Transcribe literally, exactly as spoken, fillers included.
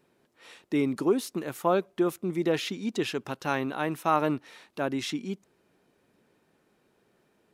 Den größten Erfolg dürften wieder schiitische Parteien einfahren, da die Schiiten